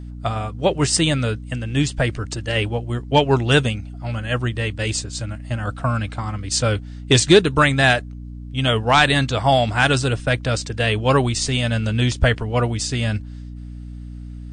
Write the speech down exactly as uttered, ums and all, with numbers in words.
uh, what we're seeing the in the newspaper today, what we're what we're living on an everyday basis in in our current economy. So it's good to bring that, you know, right into home. How does it affect us today? What are we seeing in the newspaper? What are we seeing